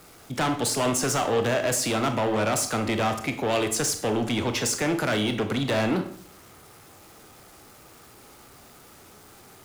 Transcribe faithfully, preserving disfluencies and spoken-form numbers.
Vítám poslance za O D S Jana Bauera z kandidátky koalice Spolu v Jihočeském kraji. Dobrý den.